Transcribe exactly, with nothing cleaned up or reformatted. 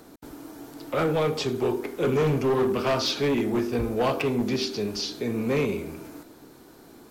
I want to book an indoor brasserie within walking distance in Maine.